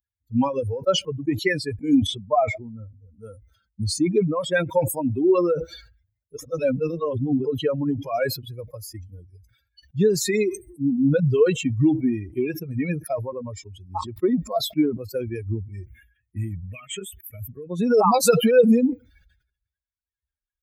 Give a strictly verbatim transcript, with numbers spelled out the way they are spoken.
të madhe votash, po duke qenë se hynë së bashku në, në, në sikël, nështë janë konfondu edhe dhe dhe dhe dhe numër që jam unë i pari, sepse ka pas sikël në dhe. Gjithësi, me doj që grupi i rithëminimit ka vota ma shumë se di që prej pas tyre pas të vje grupi i bashës, ka të propozit, dhe mas atyre dhim